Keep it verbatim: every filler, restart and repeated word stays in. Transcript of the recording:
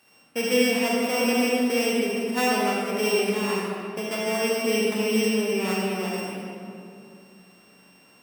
The day had so many faces, huddled up the day and night, that the boys seemed unusually out of